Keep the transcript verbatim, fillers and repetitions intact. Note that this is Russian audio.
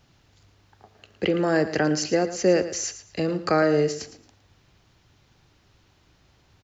прямая трансляция с мкс